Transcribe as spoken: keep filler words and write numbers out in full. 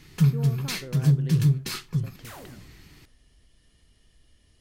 Your father, I believe, said Tiptoe.